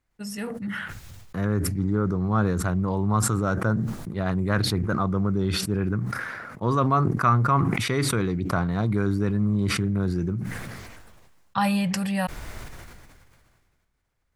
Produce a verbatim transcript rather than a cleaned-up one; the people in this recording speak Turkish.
Kız yok mu? Evet biliyordum var ya sende olmazsa zaten yani gerçekten adamı değiştirirdim. O zaman kankam şey söyle bir tane ya gözlerinin yeşilini özledim. Ay dur ya.